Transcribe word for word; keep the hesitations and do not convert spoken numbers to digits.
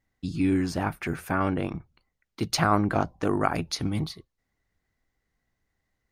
years after founding, the town got the right to mint it.